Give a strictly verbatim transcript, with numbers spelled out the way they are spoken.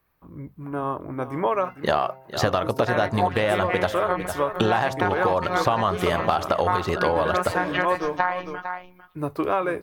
Ja se tarkoittaa sitä, että niinku D L pitäisi lähestulkoon saman tien päästä ohi siitä O L:stä.